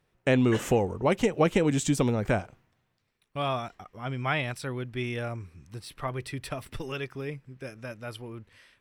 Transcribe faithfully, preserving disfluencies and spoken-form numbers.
and move forward? Why can't why can't we just do something like that? Well, I mean, my answer would be um, that's probably too tough politically. That that that's what would